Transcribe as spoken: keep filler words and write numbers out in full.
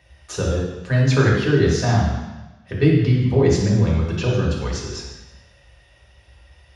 So, friends heard a curious sound, a big, deep voice mingling with the children's voices.